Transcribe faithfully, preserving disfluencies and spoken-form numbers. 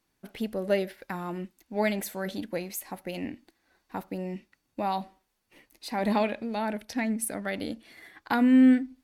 people live, um, warnings for heat waves have been, have been well, shouted out a lot of times already. Um,